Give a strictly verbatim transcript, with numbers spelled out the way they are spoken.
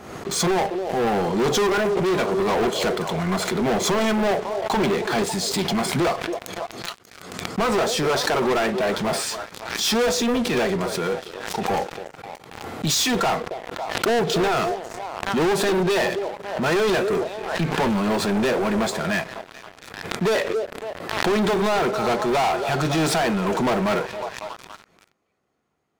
その予兆がね見えたことが大きかったと思いますけども、その辺も込みで解説していきます。ではまずは週足からご覧いただきます。週足見ていただけます？ここいっしゅうかん大きな陽線で迷いなくいっぽんの陽線で終わりましたよね。でポイントとなる価格がひゃくじゅうさんえんのろくまるまる、